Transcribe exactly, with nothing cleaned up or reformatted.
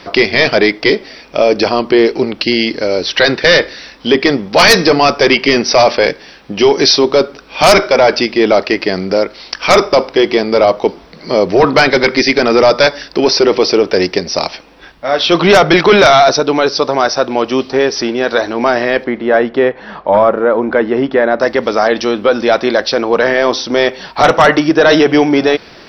के हैं हर एक के जहां पे उनकी स्ट्रेंथ है, लेकिन वाहिद जमात तहरीके इंसाफ है जो इस वक्त हर कराची के इलाके के अंदर, हर तबके के अंदर आपको वोट बैंक अगर किसी का नजर आता है तो वो सिर्फ और सिर्फ तहरीके इंसाफ है। शुक्रिया। बिल्कुल असद उमर इस वक्त हमारे साथ मौजूद थे, सीनियर रहनुमा हैं पीटीआई के, और उनका यही कहना था कि बजाहिर जो बल्दियाती इलेक्शन हो रहे हैं उसमें हर पार्टी की तरह ये भी उम्मीद है